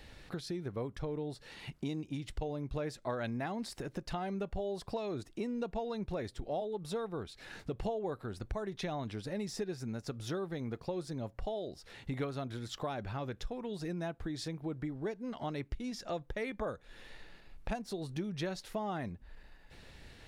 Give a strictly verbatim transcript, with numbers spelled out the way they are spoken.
The vote totals in each polling place are announced at the time the polls closed in the polling place to all observers, the poll workers, the party challengers, any citizen that's observing the closing of polls. He goes on to describe how the totals in that precinct would be written on a piece of paper. Pencils do just fine.